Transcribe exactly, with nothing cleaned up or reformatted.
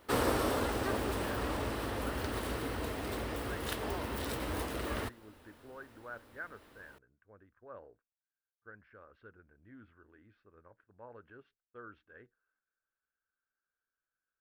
He was deployed to Afghanistan in twenty twelve. Crenshaw said in a news release that an ophthalmologist Thursday